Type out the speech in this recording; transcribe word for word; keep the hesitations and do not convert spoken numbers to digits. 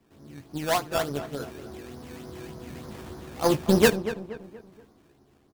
He walked out of the church. I was convinced